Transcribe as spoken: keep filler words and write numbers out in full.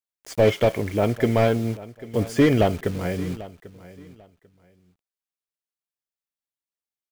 zwei Stadt- und Landgemeinden und zehn Landgemeinden.